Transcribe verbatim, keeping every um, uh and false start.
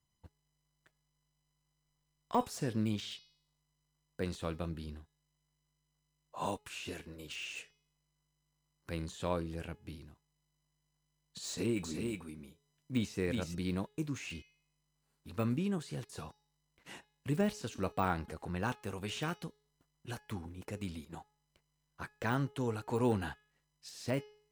Obsernish, pensò il bambino. Obsernish, pensò il rabbino. Segui, seguimi, disse il rabbino ed uscì. Il bambino si alzò. Riversa sulla panca come latte rovesciato la tunica di lino. Accanto la corona, sette